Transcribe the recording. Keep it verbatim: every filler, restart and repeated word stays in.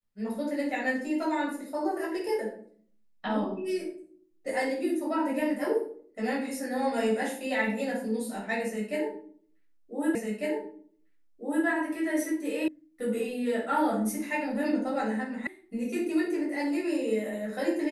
المخلوط اللي انت عملتيه طبعا في الخلاط قبل كده، اه. وتقلبيهم في بعض جامد قوي، تمام، بحيث ان هو ما يبقاش فيه عجينه في النص او حاجه زي كده، وزي كده. وبعد كده يا ستي ايه، تبقي اه نسيت حاجه مهمه طبعا، اهم حاجه انك انت وانت بتقلبي آه، خليط